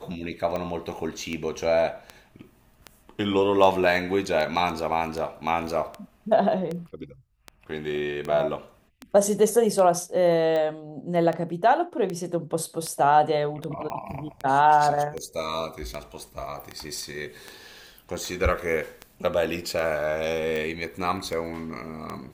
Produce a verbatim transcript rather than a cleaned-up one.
comunicavano molto col cibo, cioè il loro love language è mangia, mangia, mangia, Dai. capito? Quindi bello. Ma siete stati solo a- ehm, nella capitale oppure vi siete un po' spostati, hai avuto modo di No, ci siamo visitare? spostati, ci siamo spostati, sì, sì. Considera che, vabbè, lì c'è, in Vietnam c'è un,